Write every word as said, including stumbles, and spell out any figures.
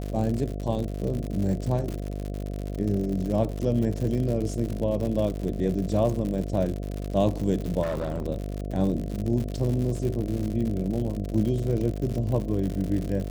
bence punk'la metal, e, rock'la metalin arasındaki bağdan daha kuvvetli ya da cazla metal daha kuvvetli bağlarda. Yani bu tanımı nasıl yapabilirim bilmiyorum ama blues ve rock'ı daha böyle birbiriyle